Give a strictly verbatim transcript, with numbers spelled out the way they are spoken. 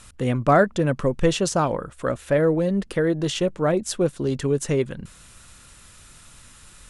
They embarked in a propitious hour, for a fair wind carried the ship right swiftly to its haven.